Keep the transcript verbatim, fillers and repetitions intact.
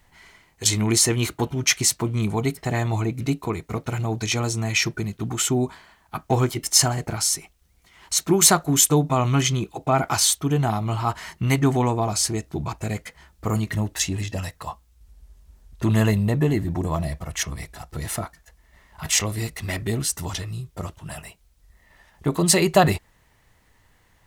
Řinuly se v nich potůčky spodní vody, které mohly kdykoliv protrhnout železné šupiny tubusů a pohltit celé trasy. Z průsaků stoupal mlžný opar a studená mlha nedovolovala světlu baterek proniknout příliš daleko. Tunely nebyly vybudované pro člověka, to je fakt. A člověk nebyl stvořený pro tunely. Dokonce i tady.